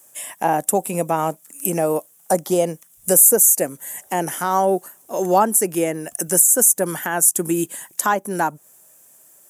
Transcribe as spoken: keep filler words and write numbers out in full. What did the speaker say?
uh, talking about, you know, again, the system and how, once again, the system has to be tightened up.